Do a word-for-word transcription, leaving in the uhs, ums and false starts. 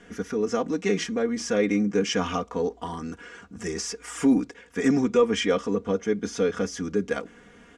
fulfill his obligation by reciting the shahakol on this food.